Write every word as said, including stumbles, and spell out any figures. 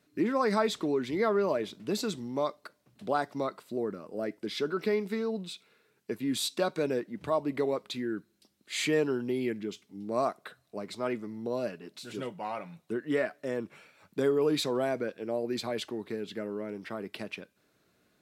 These are like high schoolers. You gotta realize, this is muck, black muck, Florida. Like the sugarcane fields, if you step in it, you probably go up to your shin or knee and just muck. Like it's not even mud. It's There's just, no bottom. Yeah, and they release a rabbit, and all these high school kids got to run and try to catch it.